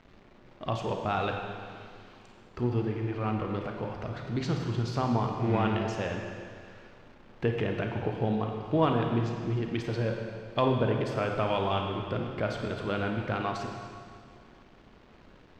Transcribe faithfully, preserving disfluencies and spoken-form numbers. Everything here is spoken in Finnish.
asua päälle. Tuntuu jotenkin niin randomilta kohtaukselta. Miksi olisi tullut sen samaan huoneeseen tekemään tämän koko homman? Huone, mistä se alunperinkin sai tavallaan tämän käskyn, että sulla ei enää mitään asiaa.